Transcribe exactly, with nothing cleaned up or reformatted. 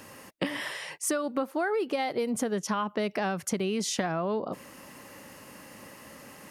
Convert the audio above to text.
So before we get into the topic of today's show,